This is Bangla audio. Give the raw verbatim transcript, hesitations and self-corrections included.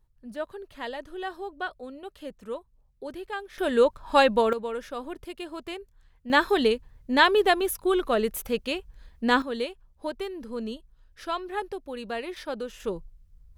যখন খেলাধুলা হোক বা অন্য ক্ষেত্র, অধিকাংশ লোক হয় বড় বড় শহর থেকে হতেন, নাহলে নামিদামি স্কুল কলেজ থেকে, নাহলে হতেন ধনী, সম্ভ্রান্ত পরিবারের সদস্য।